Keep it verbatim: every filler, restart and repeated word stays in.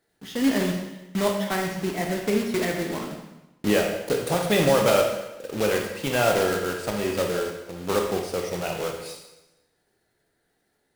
and not trying to be everything to everyone. Yeah. Talk to me more about whether it's Peanut or, or some of these other vertical social networks.